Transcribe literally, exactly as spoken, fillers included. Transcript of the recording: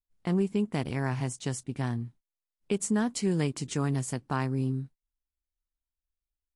And we think that era has just begun. It's not too late to join us at BIREAM.